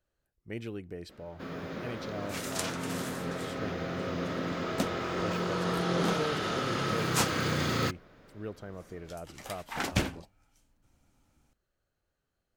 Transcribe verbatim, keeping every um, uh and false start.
Major League Baseball, N H L, real-time updated odds and props.